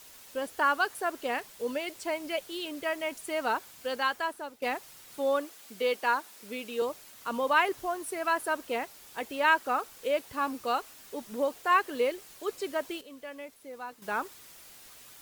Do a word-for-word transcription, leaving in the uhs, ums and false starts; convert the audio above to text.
प्रस्तावकसभकेँ उमेद छनि जे ई इंटरनेट सेवा प्रदातासभकेँ phone, data, video आ mobile phone सेवासभकेँ अँटिया कऽ एक ठाम कऽ उपभोक्ताक लेल उच्च गति इंटरनेट सेवाक दाम